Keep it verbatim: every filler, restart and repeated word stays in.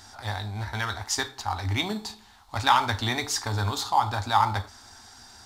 يعني ان احنا نعمل اكسبت على الاجريمنت، وهتلاقي عندك لينكس كذا نسخه، وهتلاقي عندك